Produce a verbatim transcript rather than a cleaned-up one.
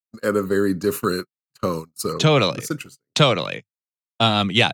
and a very different tone. So totally, it's interesting. Totally. Um, yeah,